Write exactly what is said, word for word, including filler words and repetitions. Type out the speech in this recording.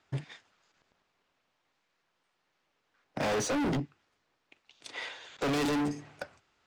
É isso aí. Também a gente,